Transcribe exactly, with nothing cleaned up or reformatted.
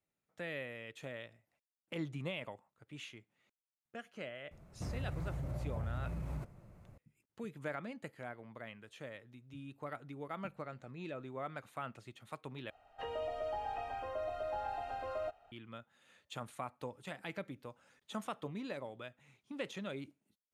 cioè è il dinero, capisci? Perché se la cosa funziona puoi veramente creare un brand, cioè di, di, di Warhammer quarantamila o di Warhammer Fantasy ci hanno fatto mille film, ci hanno fatto, cioè hai capito? Ci hanno fatto mille robe, invece noi